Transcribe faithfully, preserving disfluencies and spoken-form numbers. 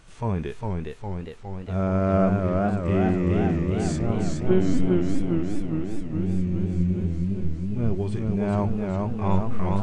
Find it, find it, find it, find it. Um, where was it now? Now,